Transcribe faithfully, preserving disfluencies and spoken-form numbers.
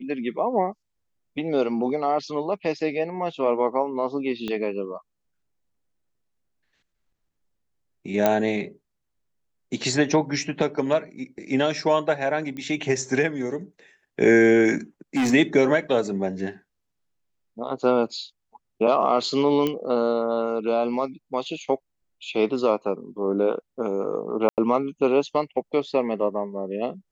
yapabilir gibi ama bilmiyorum. Bugün Arsenal'la P S G'nin maçı var. Bakalım nasıl geçecek acaba? Yani ikisi de çok güçlü takımlar. İ- İnan şu anda herhangi bir şey kestiremiyorum. Ee, izleyip görmek lazım bence. Evet, evet. Ya Arsenal'ın e, Real Madrid maçı çok şeydi zaten. Böyle e, Real Madrid'de resmen top göstermedi adamlar ya.